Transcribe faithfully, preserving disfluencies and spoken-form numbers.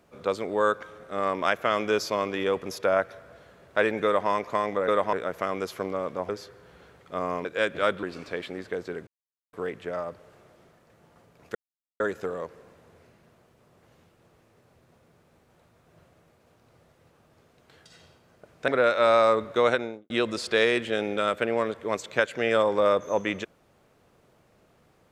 It doesn't work. Um, I found this on the OpenStack. I didn't go to Hong Kong, but I go to Hong Kong. I found this from the the um, ed, ed presentation. These guys did a great job. Very thorough. I'm going to uh, go ahead and yield the stage, and uh, if anyone wants to catch me, I'll uh, I'll be.